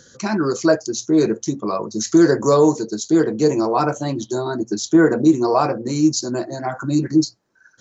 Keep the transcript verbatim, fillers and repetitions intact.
kind of reflects the spirit of Tupelo. It's a spirit of growth. It's a spirit of getting a lot of things done. It's a spirit of meeting a lot of needs in, in our communities.